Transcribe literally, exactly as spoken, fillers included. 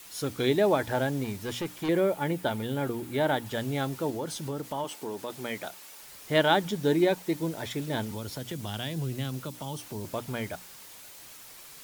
सकयल्या वाठारांनी जशे केरळ आनी तमिळनाडू ह्या राज्यांनी आमकां वर्सभर पावस पळोवपाक मेळटा. हे राज्य दर्याक तेंकून आशिल्ल्यान वर्साचे बाराय म्हयने आमकां पावस पळोवपाक मेळटा.